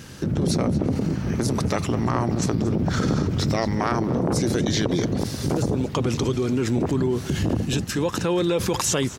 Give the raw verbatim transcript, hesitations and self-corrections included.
الدوسات لازمك تتأقلم معهم وتتعامل معهم بصفة إيجابية. بالنسبة لمقابلة غدوة نجم نقولوا جد في وقتها ولا في وقت صعيب؟